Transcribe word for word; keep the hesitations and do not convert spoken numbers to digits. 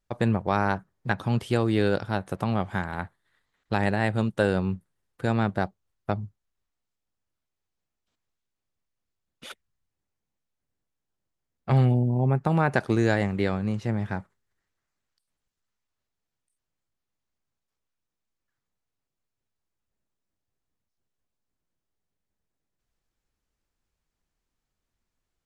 ก็เป็นแบบว่านักท่องเที่ยวเยอะค่ะจะต้องแบบหารายได้เพิ่มเติมเพื่อมาแบบแบบอ๋อมันต้องมาจากเรืออย่างเดียวนี่ใช่ไหมครับ